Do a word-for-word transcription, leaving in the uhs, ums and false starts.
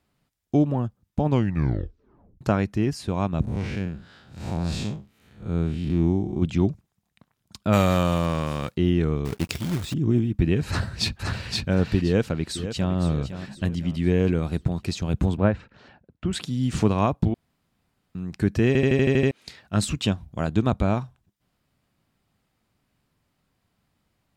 Au moins pendant une heure. T'arrêter sera ma prochaine euh, vidéo audio. Euh, et euh, écrit aussi, oui, oui, P D F, euh, P D F avec soutien, avec soutien euh, individuel, réponse, question-réponse, bref, tout ce qu'il faudra pour que tu aies un soutien, voilà, de ma part.